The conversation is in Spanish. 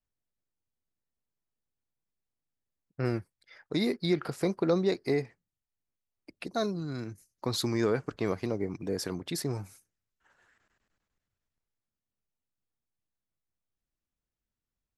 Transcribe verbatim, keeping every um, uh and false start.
Mm. Oye, ¿y el café en Colombia es qué tan consumido es? Porque me imagino que debe ser muchísimo.